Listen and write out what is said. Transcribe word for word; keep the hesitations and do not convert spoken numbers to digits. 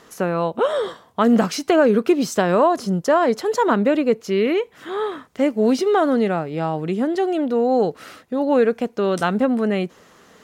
있어요. 아니, 낚싯대가 이렇게 비싸요? 진짜? 천차만별이겠지? 백오십만 원이라. 야, 우리 현정님도 요거 이렇게 또 남편분의